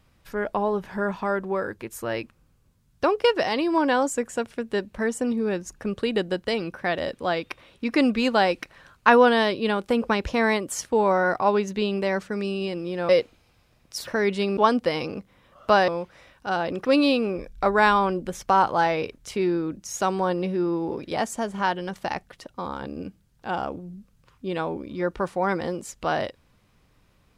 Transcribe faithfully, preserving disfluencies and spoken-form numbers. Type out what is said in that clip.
for all of her hard work. It's like, don't give anyone else except for the person who has completed the thing credit. Like, you can be like, I want to, you know, thank my parents for always being there for me, and, you know, it's encouraging one thing, but uh, swinging around the spotlight to someone who, yes, has had an effect on, uh, you know, your performance, but